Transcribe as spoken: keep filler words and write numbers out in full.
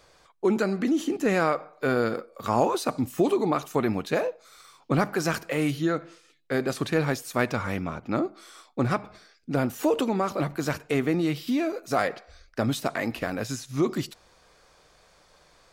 Und dann bin ich hinterher äh, raus, habe ein Foto gemacht vor dem Hotel und habe gesagt, ey, hier, äh, das Hotel heißt Zweite Heimat, ne? Und habe da ein Foto gemacht und habe gesagt, ey, wenn ihr hier seid, da müsst ihr einkehren. Das ist wirklich